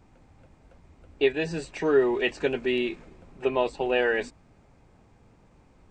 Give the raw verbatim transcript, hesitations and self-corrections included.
If this is true, it's going to be the most hilarious.